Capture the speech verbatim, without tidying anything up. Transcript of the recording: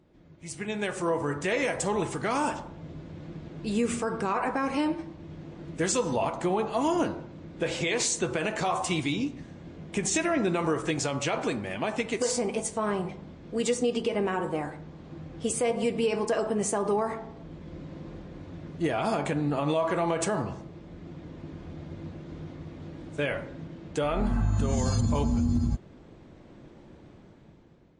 He's been in there for over a day. I totally forgot. You forgot about him? There's a lot going on. The hiss, the Benikoff T V. Considering the number of things I'm juggling, ma'am, I think it's... Listen, it's fine. We just need to get him out of there. He said you'd be able to open the cell door? Yeah, I can unlock it on my terminal. There. Done. Door open.